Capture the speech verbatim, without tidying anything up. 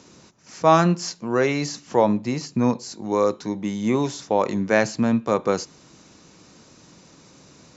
Funds raised from these notes were to be used for investment purposes.